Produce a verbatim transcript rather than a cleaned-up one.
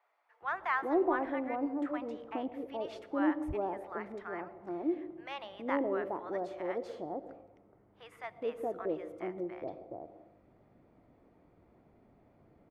one thousand one hundred twenty-eight finished works in his lifetime, many that were for the church. He said this on his deathbed.